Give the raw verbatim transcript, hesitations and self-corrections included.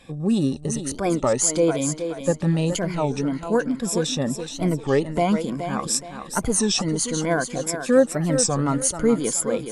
We is explained by stating that the Major held an important position in the great banking house, a position Mister Merrick had secured for him some months previously.